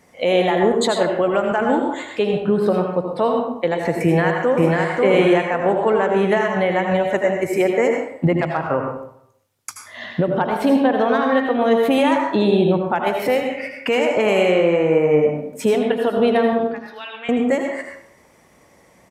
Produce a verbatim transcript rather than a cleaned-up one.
Eh, la lucha del pueblo andaluz, que incluso nos costó el asesinato eh, y acabó con la vida en el año setenta y siete de Caparrós. Nos parece imperdonable, como decía, y nos parece que eh, siempre se olvidan casualmente